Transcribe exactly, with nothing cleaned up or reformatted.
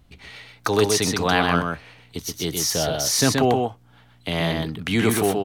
glitz and glamour. It's it's uh, simple and beautiful.